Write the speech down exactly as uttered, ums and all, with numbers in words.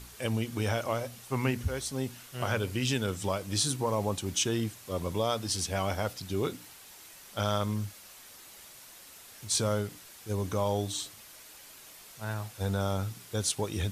and we, we had, I, for me personally, mm. I had a vision of like, this is what I want to achieve, blah, blah, blah. This is how I have to do it. Um, and so there were goals. Wow. And uh, that's what you had